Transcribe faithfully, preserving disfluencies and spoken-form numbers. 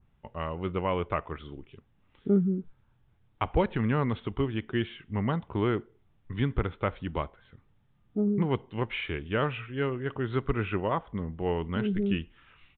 видавали також звуки. Угу. А потім в нього наступив якийсь момент, коли він перестав їбатися. Угу. Ну, от, взагалі, я ж я якось запереживав, ну, бо, знаєш, угу. такий,